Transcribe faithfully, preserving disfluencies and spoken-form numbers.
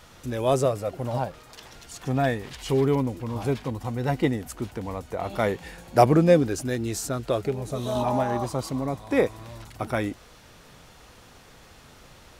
ね、わざわざこの、はい、少ない少量のこの Z のためだけに作ってもらって、はい、赤いダブルネームですね、日産とあけぼのさんの名前を入れさせてもらって赤い